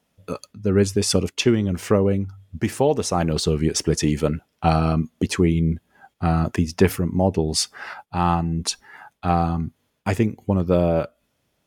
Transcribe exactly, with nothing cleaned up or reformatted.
uh, there is this sort of toing and froing before the Sino-Soviet split even um, between uh, these different models. And um, I think one of the